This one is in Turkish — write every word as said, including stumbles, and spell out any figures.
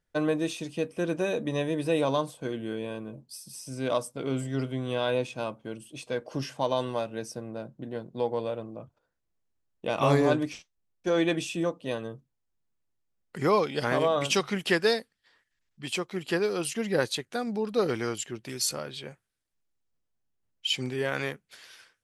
Sosyal medya şirketleri de bir nevi bize yalan söylüyor yani. S- Sizi aslında özgür dünyaya şey yapıyoruz. İşte kuş falan var resimde biliyorsun logolarında. Ya al- Aynen. halbuki öyle bir şey yok yani. Yo, yani Tamam. birçok ülkede birçok ülkede özgür gerçekten. Burada öyle özgür değil sadece. Şimdi yani